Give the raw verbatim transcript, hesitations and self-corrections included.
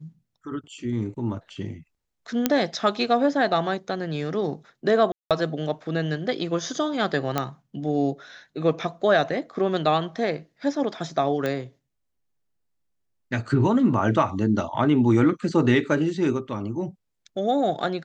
그렇지. 이건 맞지. 근데 자기가 회사에 남아있다는 이유로 내가 뭐 어제 뭔가 보냈는데 이걸 수정해야 되거나 뭐 이걸 바꿔야 돼? 그러면 나한테 회사로 다시 나오래. 야, 그거는 말도 안 된다. 아니, 뭐 연락해서 내일까지 해주세요. 이것도 아니고. 어, 아니